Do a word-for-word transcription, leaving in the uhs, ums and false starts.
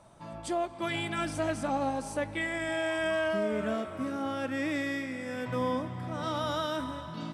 जो कोई न सजा सके, तेरा प्यार अनोखा है।